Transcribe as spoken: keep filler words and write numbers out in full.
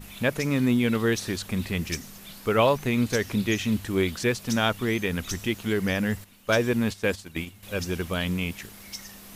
Nothing in the universe is contingent, but all things are conditioned to exist and operate in a particular manner by the necessity of the divine nature.